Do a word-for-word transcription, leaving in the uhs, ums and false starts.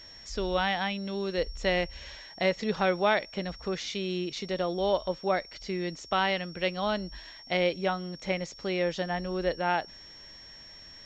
So I, I know that uh, uh, through her work, and of course she, she did a lot of work to inspire and bring on uh, young tennis players, and I know that that